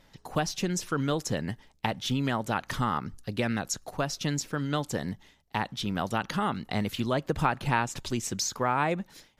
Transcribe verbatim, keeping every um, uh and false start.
questions for milton at gmail dot com. Again, that's questions for milton at gmail dot com. And if you like the podcast, please subscribe